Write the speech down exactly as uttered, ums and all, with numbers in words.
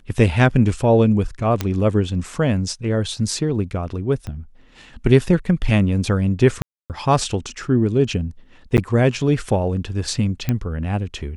If they happen to fall in with godly lovers and friends, they are sincerely godly with them. But if their companions are indifferent or hostile to true religion, they gradually fall into the same temper and attitude.